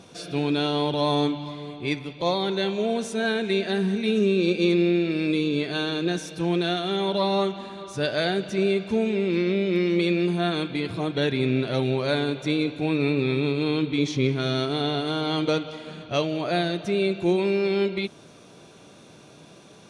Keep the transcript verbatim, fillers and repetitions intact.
نارا إذ قال موسى لأهله إني آنست نارا سآتيكم منها بخبر أو آتيكم بشهاب أو آتيكم ب